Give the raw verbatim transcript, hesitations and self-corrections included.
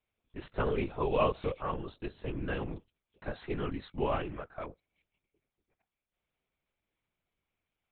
Stanley Ho also owns the same name Casino Lisboa in Macau.